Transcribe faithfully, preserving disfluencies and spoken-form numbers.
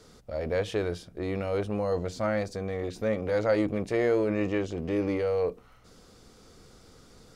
Like, that shit is, you know, it's more of a science than niggas think. That's how you can tell when it's just a dealio.